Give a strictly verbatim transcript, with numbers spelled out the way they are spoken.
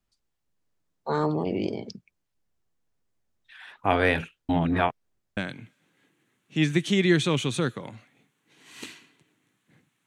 Ah, muy bien. A ver, no, no. He's the key to your social circle.